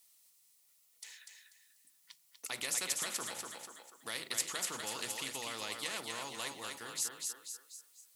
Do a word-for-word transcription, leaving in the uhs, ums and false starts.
I guess that's preferable, right? It's preferable if people are like, yeah, we're all light workers.